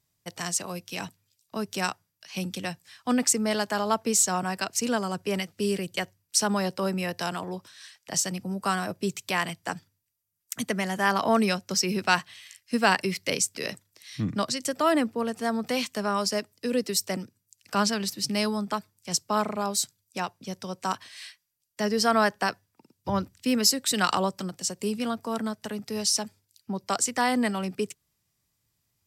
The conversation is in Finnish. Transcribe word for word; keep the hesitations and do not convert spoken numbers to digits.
jätetään se oikea, oikea henkilö. Onneksi meillä täällä Lapissa on aika sillä lailla pienet piirit ja samoja toimijoita on ollut tässä niin kuin mukana jo pitkään, että, että meillä täällä on jo tosi hyvä, hyvä yhteistyö. Hmm. No sitten se toinen puoli, että tämä mun tehtävä on se yritysten kansainvälistysneuvonta ja sparraus ja, ja tuota, täytyy sanoa, että olen viime syksynä aloittanut tässä Team Finland -koordinaattorin työssä, mutta sitä ennen olin pitkä